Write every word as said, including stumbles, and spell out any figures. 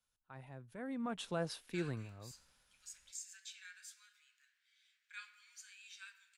I have very much less feeling of.